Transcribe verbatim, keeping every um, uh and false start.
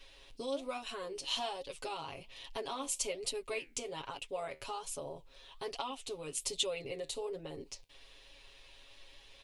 Lord Rohand heard of Guy, and asked him to a great dinner at Warwick Castle, and afterwards to join in a tournament.